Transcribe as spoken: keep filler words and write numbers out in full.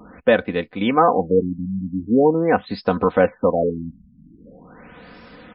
esperti del clima, ovvero i divisioni, assistant professor al